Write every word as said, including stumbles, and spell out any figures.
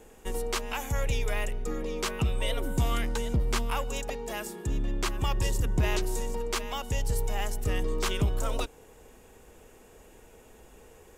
I heard he read it. I'm in a foreign. I whip it past him. My bitch the baddest. My bitch is past ten. She don't come with